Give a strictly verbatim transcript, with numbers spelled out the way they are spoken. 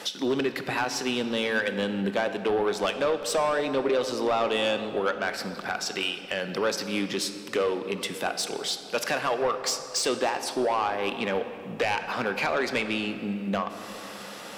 limited capacity in there, and then the guy at the door is like, nope, sorry, nobody else is allowed in, we're at maximum capacity, and the rest of you just go into fat stores. That's kind of how it works. So that's why, you know, that one hundred calories may be not